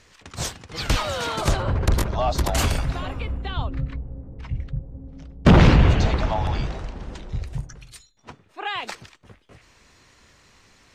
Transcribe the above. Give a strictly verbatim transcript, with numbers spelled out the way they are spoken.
Lost the lead. Target down. You've taken the lead. Frag.